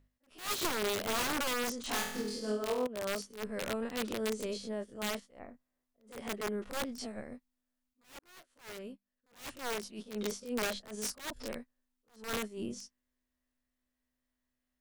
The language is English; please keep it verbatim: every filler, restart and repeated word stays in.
Occasionally, Alondra was attracted to the Lowell Mills through her own idealization of life there, as it had been reported to her. Margaret Foley, who afterwards became distinguished as a sculptor, was one of these.